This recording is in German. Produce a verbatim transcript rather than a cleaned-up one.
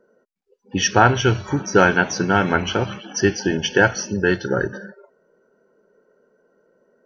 Die spanische Futsal-Nationalmannschaft zählt zu den stärksten weltweit.